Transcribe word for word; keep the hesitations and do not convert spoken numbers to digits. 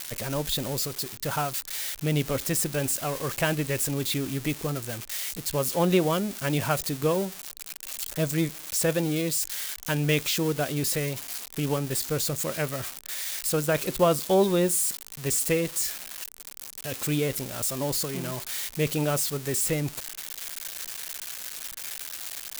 like an option also to, to have many participants or, or candidates in which you, you pick one of them. It was only one, and you have to go every seven years and make sure that you say, we want this person forever. So it's like it was always the state uh, creating us, and also, you know, making us with the same